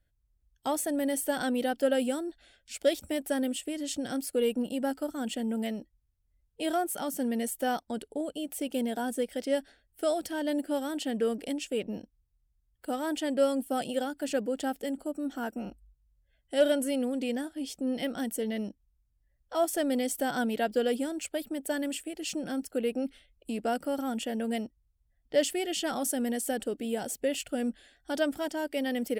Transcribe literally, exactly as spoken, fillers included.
Außenminister Amir Abdollahian spricht mit seinem schwedischen Amtskollegen über Koranschändungen. Irans Außenminister und O I C-Generalsekretär verurteilen Koranschändung in Schweden. Koranschändung vor irakischer Botschaft in Kopenhagen. Hören Sie nun die Nachrichten im Einzelnen. Außenminister Amir Abdollahian spricht mit seinem schwedischen Amtskollegen über Koranschändungen. Der schwedische Außenminister Tobias Billström hat am Freitag in einem Telefonat